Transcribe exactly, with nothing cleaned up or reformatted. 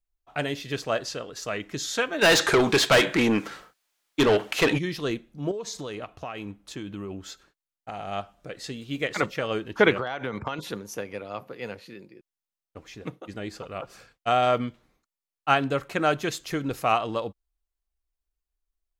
and then she just lets it slide. Because swimming is cool, despite being, you know, usually, mostly applying to the rules. Uh, but so he gets to chill out in the Could chair. have grabbed him and punched him instead of get off, but, you know, she didn't do that. No, she didn't. She's nice like that. Um, and they're kind of just chewing the fat a little bit.